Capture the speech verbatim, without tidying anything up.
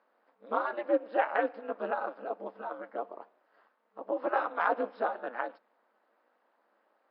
ما نبي نزعلت نبلا في أبو فلان في قبره، أبو فلان ما عاد بسهل الحج.